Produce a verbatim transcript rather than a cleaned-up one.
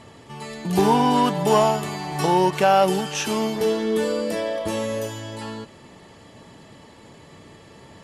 Bout de bois, beau caoutchouc.